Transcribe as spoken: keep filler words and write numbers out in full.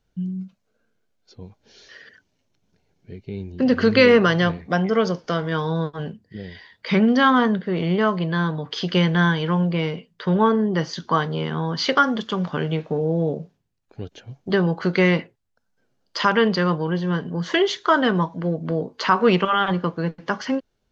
음. 그래서 외계인이 근데 그게 있는, 만약 네, 만들어졌다면 네, 굉장한 그 인력이나 뭐 기계나 이런 게 동원됐을 거 아니에요. 시간도 좀 걸리고. 그렇죠. 근데 뭐 그게 잘은 제가 모르지만 뭐 순식간에 막 뭐, 뭐 자고 일어나니까 그게 딱